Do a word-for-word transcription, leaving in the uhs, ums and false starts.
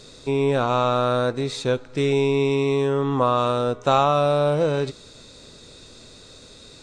Adishakti Mata